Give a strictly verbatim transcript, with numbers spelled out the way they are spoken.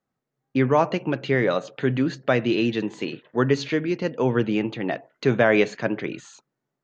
Erotic materials produced by the agency were distributed over the Internet to various countries.